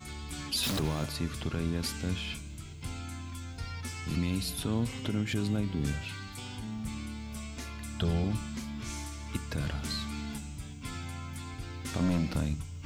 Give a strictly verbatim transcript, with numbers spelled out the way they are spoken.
w sytuacji, w której jesteś, w miejscu, w którym się znajdujesz, tu i teraz. Pamiętaj,